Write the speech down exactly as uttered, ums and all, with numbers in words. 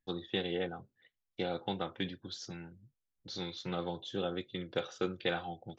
sur des faits réels, hein, qui raconte un peu du coup son, son, son aventure avec une personne qu'elle a rencontrée.